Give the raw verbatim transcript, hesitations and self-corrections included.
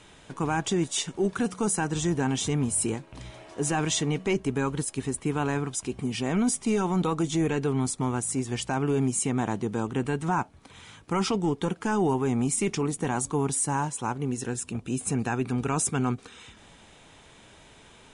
Kovačević, ukratko sadržaju današnje emisije. Završen je peti Beogradski festival evropske književnosti i o ovom događaju redovno smo vas izveštavali u emisijama Radio Beograda dva. Prošlog utorka u ovoj emisiji čuli ste razgovor sa slavnim izraelskim piscem Davidom Grossmanom.